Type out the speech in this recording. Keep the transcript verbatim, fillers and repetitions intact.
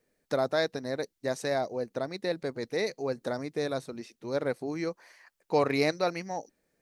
trata de tener ya sea o el trámite del P P T o el trámite de la solicitud de refugio corriendo al mismo,